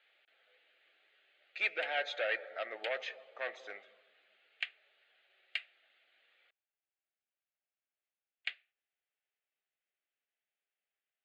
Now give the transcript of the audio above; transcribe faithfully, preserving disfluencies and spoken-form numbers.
Keep the hatch tight and the watch constant.